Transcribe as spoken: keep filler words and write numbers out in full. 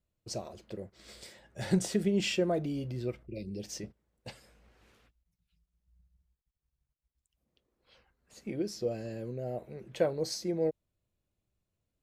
cos'altro. Non si finisce mai di, di sorprendersi. Sì, questo è una, un- cioè uno stimolo.